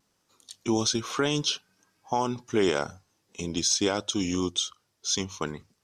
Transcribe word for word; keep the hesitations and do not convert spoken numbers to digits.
He was a French horn player in the Seattle Youth Symphony.